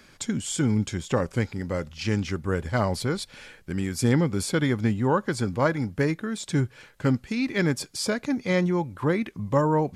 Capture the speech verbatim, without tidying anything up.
Too soon to start thinking about gingerbread houses. The Museum of the City of New York is inviting bakers to compete in its second annual Great Borough